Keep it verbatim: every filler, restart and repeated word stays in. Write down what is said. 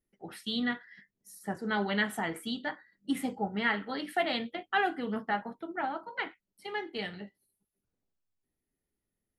cocina, se hace una buena salsita y se come algo diferente a lo que uno está acostumbrado a comer. ¿Sí me entiendes?